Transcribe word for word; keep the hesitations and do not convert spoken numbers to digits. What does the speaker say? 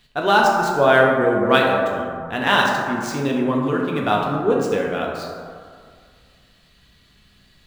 At last the squire rode right up to him, and asked if he had seen anyone lurking about in the woods thereabouts.